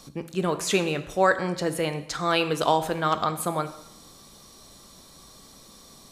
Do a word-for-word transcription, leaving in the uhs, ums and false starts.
you know, extremely important, as in time is often not on someone's